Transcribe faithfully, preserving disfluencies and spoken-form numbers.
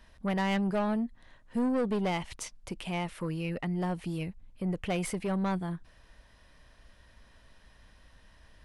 When I am gone, who will be left to care for you and love you in the place of your mother?